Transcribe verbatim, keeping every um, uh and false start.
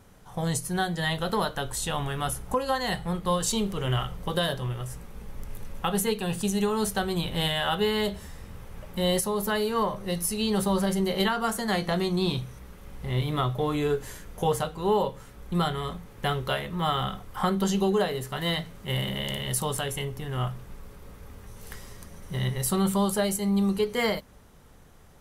本質なんじゃないかと私は思います。これがね、本当シンプルな答えだと思います。安倍政権を引きずり下ろすために、えー、安倍、えー、総裁を、えー、次の総裁選で選ばせないために、えー、今こういう工作を今の段階、まあ半年後ぐらいですかね、えー、総裁選っていうのは、えー、その総裁選に向けて